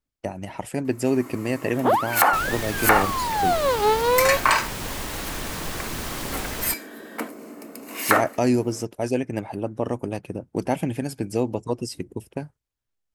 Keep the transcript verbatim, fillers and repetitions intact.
يعني حرفيا بتزود الكمية تقريبا بتاع ربع كيلو ولا نص كيلو. وع- ايوه بالظبط، عايز اقول لك ان محلات بره كلها كده. وانت عارف ان في ناس بتزود بطاطس في الكفتة.